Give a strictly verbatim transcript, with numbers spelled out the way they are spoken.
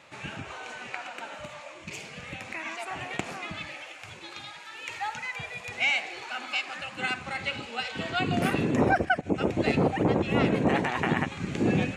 Eh, kamu kayak fotografer aja berdua itu ngomong. Kamu kayak ikut latihan.